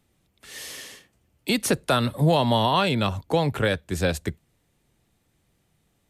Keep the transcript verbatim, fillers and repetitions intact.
Itse tämän huomaa aina konkreettisesti